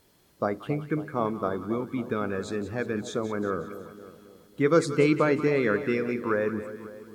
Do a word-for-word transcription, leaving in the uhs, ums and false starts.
Thy kingdom come, thy will be done, as in heaven, so on earth. Give us day by day our daily bread,